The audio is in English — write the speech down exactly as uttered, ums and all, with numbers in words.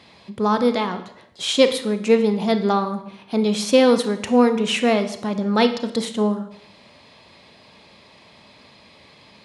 blotted out. The ships were driven headlong, and their sails were torn to shreds by the might of the storm.